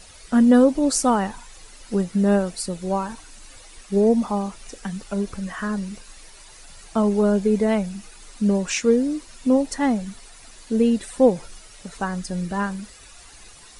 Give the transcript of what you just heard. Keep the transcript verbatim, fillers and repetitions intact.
A noble sire, with nerves of wire, warm heart and open hand, a worthy dame, nor shrew nor tame, lead forth the phantom band.